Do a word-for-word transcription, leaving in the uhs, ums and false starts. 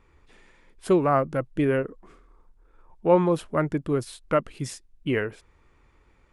so loud that Peter almost wanted to stop his ears.